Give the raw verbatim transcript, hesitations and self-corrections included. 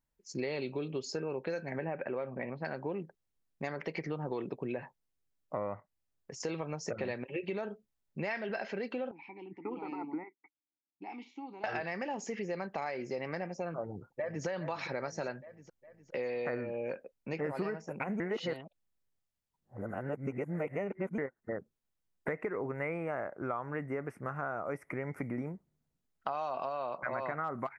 بس اللي هي الجولد والسيلفر وكده نعملها بالوانهم، يعني مثلا الجولد نعمل تيكت لونها جولد كلها. اه السيلفر نفس تمام. الكلام. الريجولار نعمل بقى في الريجولار الحاجه اللي انت بتقول سودا بقى عليها. بلاك. لا مش سودا، لا ايوه نعملها صيفي زي ما انت عايز، يعني نعملها مثلا ايوه لا ديزاين بحر مثلا. حلو. آه نكتب هي عليها صورة مثلا عندي ش- ريحة. احنا معانا بجد مجال كتير. فاكر أغنية لعمرو دياب اسمها آيس كريم في جليم اه اه لما كان اه على البحر